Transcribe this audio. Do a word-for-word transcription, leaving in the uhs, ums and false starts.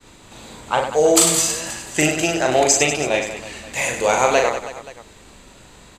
I'm always thinking, I'm always thinking like, damn, do I have like a